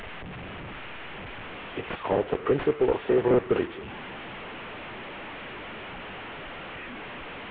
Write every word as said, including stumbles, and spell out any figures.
It is called the principle of favorability.